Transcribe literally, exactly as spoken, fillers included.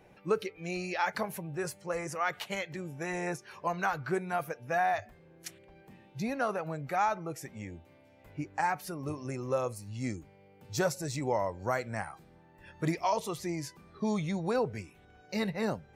look at me, I come from this place, or I can't do this, or I'm not good enough at that. Do you know that when God looks at you, he absolutely loves you just as you are right now, but he also sees who you will be in him.